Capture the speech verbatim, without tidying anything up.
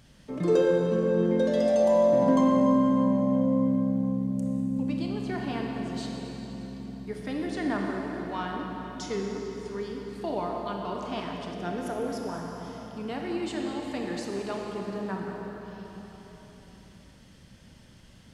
We'll begin with your hand position. Your fingers are numbered one, two, three, four on both hands. Your thumb is always one. You never use your little finger, so we don't give it a number.